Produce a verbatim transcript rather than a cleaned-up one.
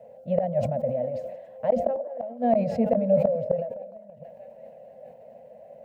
y daños materiales. A esta hora, a la una y siete minutos de la tarde.